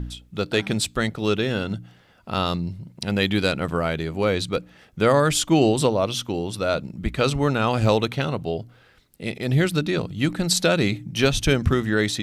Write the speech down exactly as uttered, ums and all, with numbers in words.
that they can sprinkle it in, um, and they do that in a variety of ways. But there are schools, a lot of schools, that because we're now held accountable, and here's the deal, you can study just to improve your A C